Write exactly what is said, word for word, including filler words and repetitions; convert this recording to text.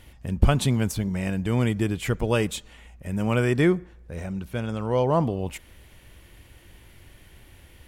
and punching Vince McMahon and doing what he did to Triple H. And then what do they do? They have him defending the Royal Rumble. Well,